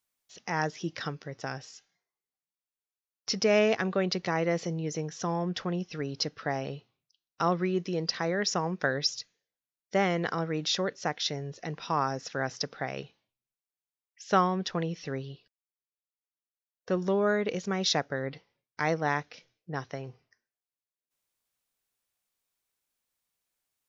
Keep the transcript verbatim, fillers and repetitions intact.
as He comforts us. Today, I'm going to guide us in using Psalm twenty-three to pray. I'll read the entire psalm first, then I'll read short sections and pause for us to pray. Psalm twenty-three. The Lord is my shepherd, I lack nothing.